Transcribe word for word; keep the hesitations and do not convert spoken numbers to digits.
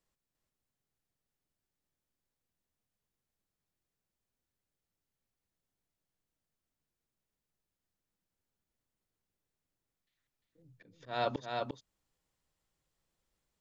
فبص